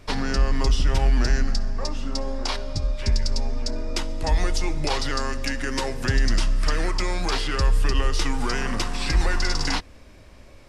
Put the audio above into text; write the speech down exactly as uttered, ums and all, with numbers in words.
I mean, I know she don't mean it. Pop me two boys, yeah, I'm geeking on Venus. Playing with them rest, yeah, I feel like Serena. She made this